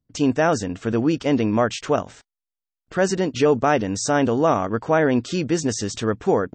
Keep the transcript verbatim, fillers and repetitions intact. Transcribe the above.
eighteen thousand for the week ending March twelfth. President Joe Biden signed a law requiring key businesses to report